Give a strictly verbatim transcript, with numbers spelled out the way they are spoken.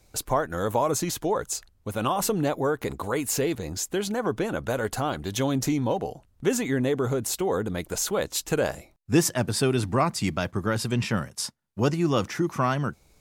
as partner of Odyssey Sports. With an awesome network and great savings, there's never been a better time to join T-Mobile. Visit your neighborhood store to make the switch today. This episode is brought to you by Progressive Insurance. Whether you love true crime or...